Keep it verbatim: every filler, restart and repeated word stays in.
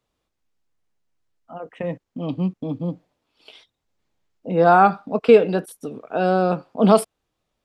Okay. Mhm, mhm. Ja, okay, und jetzt, äh und hast